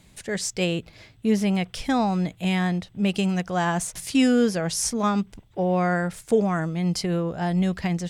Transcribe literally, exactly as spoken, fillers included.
state using a kiln and making the glass fuse or slump or form into uh, new kinds of